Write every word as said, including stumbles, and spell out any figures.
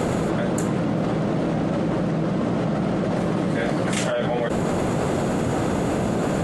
Okay, let's try it one more time.